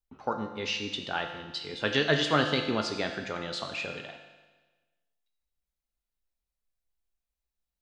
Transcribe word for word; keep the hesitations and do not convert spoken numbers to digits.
important issue to dive into. So I just, I just want to thank you once again for joining us on the show today.